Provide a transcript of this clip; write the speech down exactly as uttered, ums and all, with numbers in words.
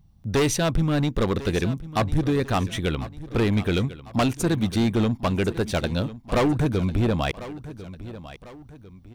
ദേശാഭിമാനി പ്രവർത്തകരും അഭ്യുദയകാംക്ഷികളും പ്രേമികളും മത്സര വിജയികളും പങ്കെടുത്ത ചടങ്ങ് പ്രൗഢഗംഭീരമായി